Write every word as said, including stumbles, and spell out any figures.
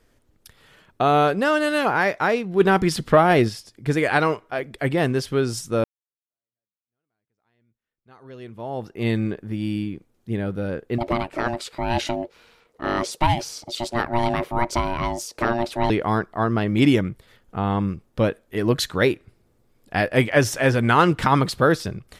Uh, no, no, no. I, I would not be surprised because I don't. I, again, this was the. I'm not really involved in the you know the independent comics creation uh, space. It's just not really my forte, as comics really aren't aren't my medium. Um, but it looks great. As as as a non-comics person,